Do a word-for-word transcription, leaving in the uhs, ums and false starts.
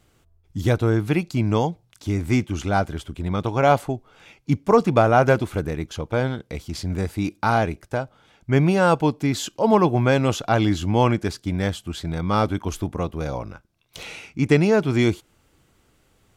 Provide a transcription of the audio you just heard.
Για το ευρύ κοινό και δι τους λάτρες του κινηματογράφου, η πρώτη μπαλάντα του Φρεντερίκ Σοπέν έχει συνδεθεί άρρηκτα με μία από τις ομολογουμένως αλυσμόνητες σκηνές του σινεμά του εικοστού πρώτου αιώνα. Η ταινία του δύο χιλιάδες